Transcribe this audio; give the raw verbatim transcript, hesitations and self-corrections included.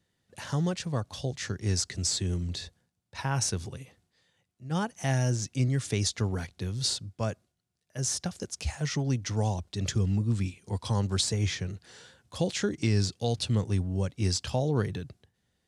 how much of our culture is consumed passively, not as in-your-face directives, but as stuff that's casually dropped into a movie or conversation. Culture is ultimately what is tolerated.